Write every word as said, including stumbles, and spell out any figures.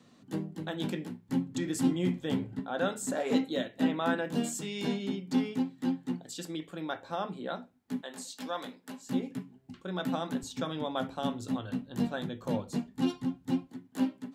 and you can do this mute thing. I don't say it yet. A minor, C, D. It's just me putting my palm here and strumming. See? Putting my palm and strumming while my palm's on it and playing the chords.